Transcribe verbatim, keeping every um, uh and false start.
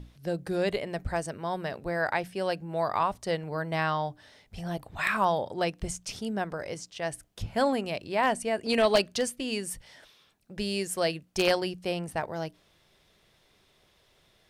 the good in the present moment, where I feel like more often we're now being like, wow, like this team member is just killing it. Yes, yes. You know, like just these, these like daily things that we're like,